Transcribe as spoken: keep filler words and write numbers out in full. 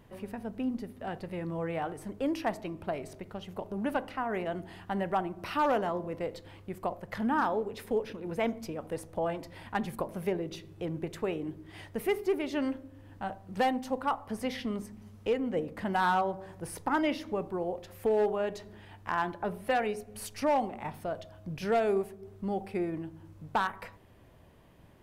If you've ever been to, uh, to Via Mauriel, it's an interesting place because you've got the River Carrion and they're running parallel with it. You've got the canal, which fortunately was empty at this point, and you've got the village in between. The fifth Division uh, then took up positions in the canal. The Spanish were brought forward and a very strong effort drove Mourcoune back